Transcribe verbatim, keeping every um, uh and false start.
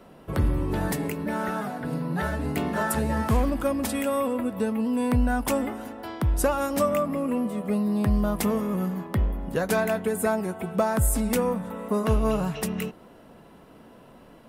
Come come to you with the moon nako. Sango mulungi gwenyimako. Jagala twesange kubasi yo.